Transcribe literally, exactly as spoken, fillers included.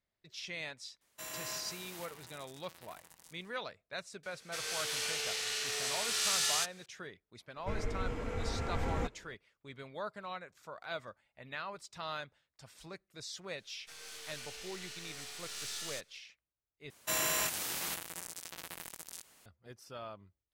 a chance to see what it was going to look like. I mean, really, that's the best metaphor I can think of. We spent all this time buying the tree. We spent all this time putting this stuff on the tree. We've been working on it forever, and now it's time to flick the switch, and before you can even flick the switch, it... It's, um...